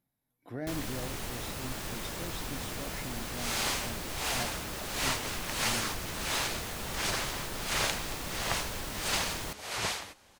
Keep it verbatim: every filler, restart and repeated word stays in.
Granville received his first instruction in drama at